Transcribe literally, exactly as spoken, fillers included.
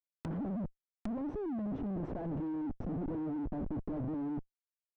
You also mentioned the strategy some people want to talk with government